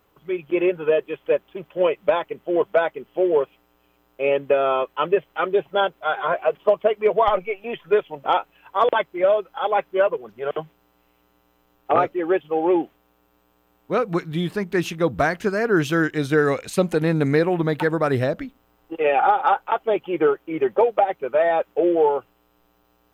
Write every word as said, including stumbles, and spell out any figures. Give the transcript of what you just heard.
me to get into that, just that two-point back and forth, back and forth. And uh, I'm just, I'm just not. I, I, it's going to take me a while to get used to this one. I, I like the other. I like the other one. You know, I like the original rule. Well, do you think they should go back to that, or is there is there something in the middle to make everybody happy? Yeah, I, I think either either go back to that, or